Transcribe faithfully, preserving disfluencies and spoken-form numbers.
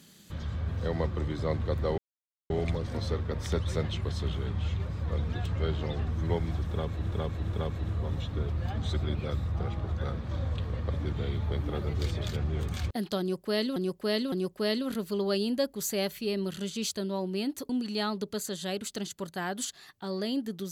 É uma previsão de cada uma com cerca de setecentos passageiros. Portanto, vejam o volume de tráfego, tráfego, tráfego que vamos ter possibilidade de transportar a partir daí com a entrada dessas reuniões. António Coelho, António Coelho, António Coelho revelou ainda que o C F M registra anualmente um milhão de passageiros transportados, além de